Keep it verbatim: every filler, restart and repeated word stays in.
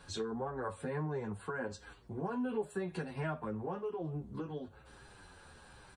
or among our family and friends, one little thing can happen, one little little